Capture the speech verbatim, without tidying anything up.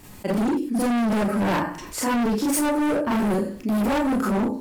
जोंनि देहाया सानरिखिसाबो आरो लिरग्राफोरखौ